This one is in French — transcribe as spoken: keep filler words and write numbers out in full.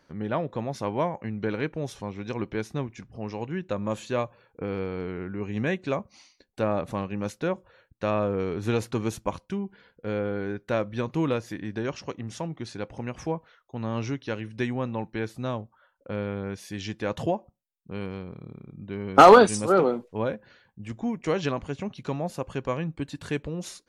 Mais là, on commence à avoir une belle réponse. Enfin, je veux dire, le P S Now où tu le prends aujourd'hui, t'as Mafia, euh, le remake là, t'as, enfin, remaster, t'as euh, The Last of Us Part deux, euh, t'as bientôt là, c'est... et d'ailleurs, je crois, il me semble que c'est la première fois qu'on a un jeu qui arrive Day One dans le P S Now, euh, c'est G T A trois. Euh, de, ah ouais, c'est vrai, ouais. Ouais. Du coup, tu vois, j'ai l'impression qu'ils commencent à préparer une petite réponse